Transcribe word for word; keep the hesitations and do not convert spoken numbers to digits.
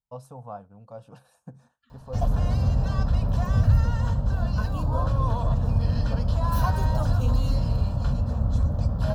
Qual o seu vibe? Um cachorro. Se fosse assim.